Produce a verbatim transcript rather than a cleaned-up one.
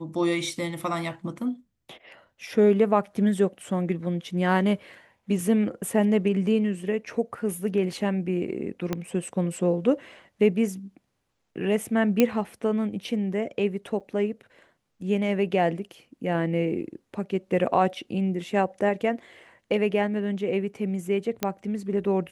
Bu boya işlerini falan yapmadın. Şöyle vaktimiz yoktu Songül bunun için. Yani bizim sen de bildiğin üzere çok hızlı gelişen bir durum söz konusu oldu ve biz resmen bir haftanın içinde evi toplayıp yeni eve geldik. Yani paketleri aç, indir, şey yap derken eve gelmeden önce evi temizleyecek vaktimiz bile doğru